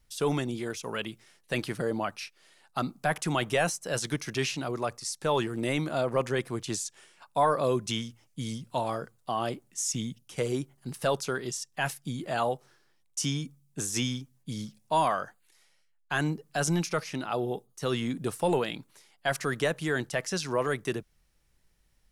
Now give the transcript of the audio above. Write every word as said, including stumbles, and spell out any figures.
so many years already. Thank you very much. Um, back to my guest. As a good tradition, I would like to spell your name, uh, Roderick, which is R O D E R I C K, and Feltzer is F E L T Z E R. And as an introduction, I will tell you the following. After a gap year in Texas, Roderick did a